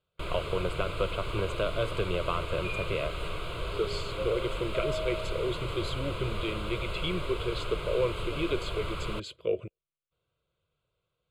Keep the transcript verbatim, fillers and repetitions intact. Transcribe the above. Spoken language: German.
Auch Bundeslandwirtschaftsminister Özdemir warnte im Z D F. Dass Leute von ganz rechts außen versuchen, den legitimen Protest der Bauern für ihre Zwecke zu missbrauchen.